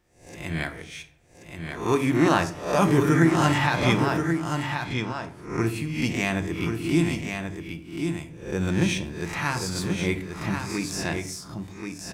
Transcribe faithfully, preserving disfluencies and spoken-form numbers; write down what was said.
in marriage. In marriage. Well, you realize that would be a very unhappy life. A very unhappy life. But if you began at the beginning, began at the beginning, then the mission, the task, make complete sense. Complete sense.